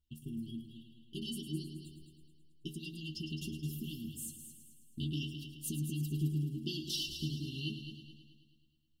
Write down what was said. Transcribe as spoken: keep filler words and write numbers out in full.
For me, it isn't. It's like I take a trip with friends. Maybe some friends we can go to the beach, maybe.